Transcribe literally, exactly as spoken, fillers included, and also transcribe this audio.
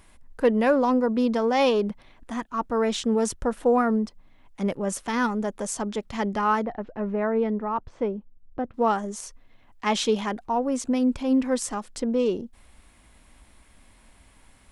could no longer be delayed, that operation was performed, and it was found that the subject had died of ovarian dropsy, but was, as she had always maintained herself to be,